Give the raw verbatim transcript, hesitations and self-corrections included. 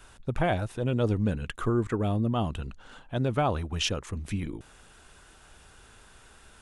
The path in another minute curved around the mountain, and the valley was shut from view.